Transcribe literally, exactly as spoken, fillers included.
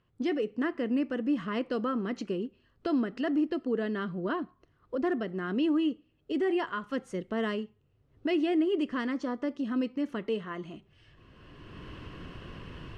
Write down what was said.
जब इतना करने पर भी हाय तौबा मच गई तो मतलब भी तो पूरा ना हुआ। उधर बदनामी हुई, इधर यह आफत सिर पर आई। मैं यह नहीं दिखाना चाहता कि हम इतने फटे हाल हैं।